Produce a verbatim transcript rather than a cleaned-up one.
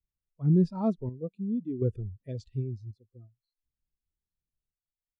"Why, Miss Osborne, what can you do with 'em?" asked Haines in surprise.